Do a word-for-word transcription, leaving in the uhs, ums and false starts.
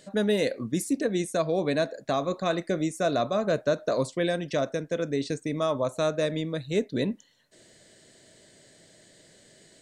මේ විසිට වීසා හෝ වෙනත් తాවකාලික වීසා ලබා ගතත් ඕස්ට්‍රේලියානු ජාත්‍යන්තර දේශ සීමා වසා දැමීම හේතුවෙන්